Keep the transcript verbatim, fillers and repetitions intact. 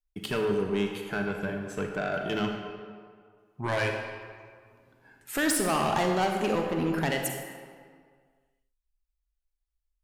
kill of the week kind of things like that, you know? Right. First of all, I love the opening credits